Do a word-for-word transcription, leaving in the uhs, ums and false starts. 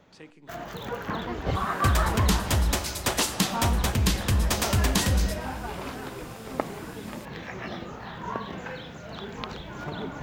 taking control.